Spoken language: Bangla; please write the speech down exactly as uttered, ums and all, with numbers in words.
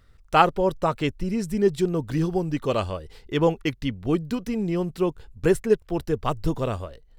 তারপর তাঁকে তিরিশ দিনের জন্য গৃহবন্দী করা হয় এবং একটি বৈদ্যুতিন নিয়ন্ত্রক ব্রেসলেট পরতে বাধ্য করা হয়।